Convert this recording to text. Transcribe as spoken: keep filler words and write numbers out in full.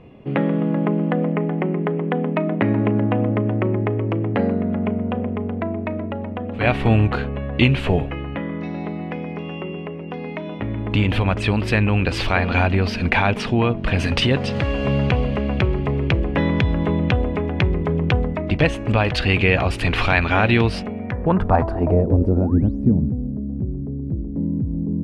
Querfunk Info. Die Informationssendung des Freien Radios in Karlsruhe präsentiert die besten Beiträge aus den freien Radios und Beiträge unserer Redaktion.